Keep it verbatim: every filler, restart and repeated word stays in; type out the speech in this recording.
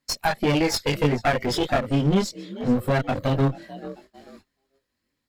Fieles, fe, feliz para que sus jardines, como fue apartado